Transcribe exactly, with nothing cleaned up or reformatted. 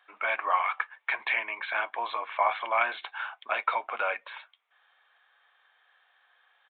bedrock containing samples of fossilized lycopodites.